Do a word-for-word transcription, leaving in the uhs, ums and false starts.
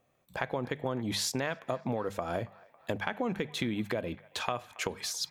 Pack one, pick one, you snap up Mortify. And pack one, pick two, you've got a tough choice.